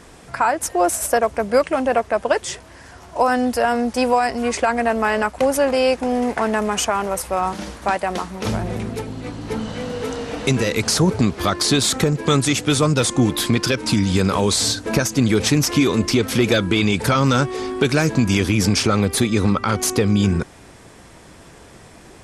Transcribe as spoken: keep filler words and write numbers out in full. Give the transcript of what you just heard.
Karlsruhe, das ist der Doktor Bürkle und der Doktor Britsch. Und ähm, die wollten die Schlange dann mal in Narkose legen und dann mal schauen, was wir weitermachen können. In der Exotenpraxis kennt man sich besonders gut mit Reptilien aus. Kerstin Joczynski und Tierpfleger Beni Körner begleiten die Riesenschlange zu ihrem Arzttermin.